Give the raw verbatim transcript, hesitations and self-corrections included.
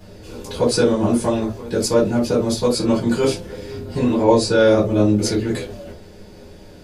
Trotzdem am Anfang der zweiten Halbzeit haben wir es trotzdem noch im Griff. Hinten raus äh, hat man dann ein bisschen Glück.